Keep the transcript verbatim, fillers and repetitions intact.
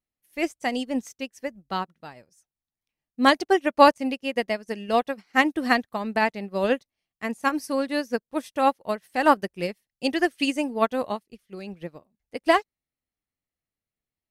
fists, and even sticks with barbed wires. Multiple reports indicate that there was a lot of hand-to-hand combat involved, and some soldiers were pushed off or fell off the cliff into the freezing water of a flowing river. The clash